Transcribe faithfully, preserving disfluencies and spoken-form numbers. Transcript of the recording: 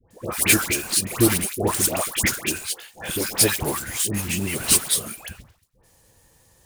of churches, including Orthodox churches, as its headquarters in Geneva, Switzerland.